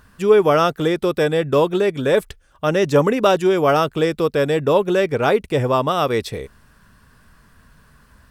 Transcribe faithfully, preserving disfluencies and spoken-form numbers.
જુએ વળાંક લે તો તેને ડોગલેગ લેફ્ટ અને જમણી બાજુએ વળાંક લે તો તેને ડોગલેગ રાઈટ કહેવામાં આવે છે.